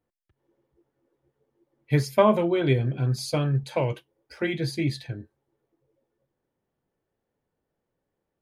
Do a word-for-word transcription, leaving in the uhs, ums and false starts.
His father William and son Todd predeceased him.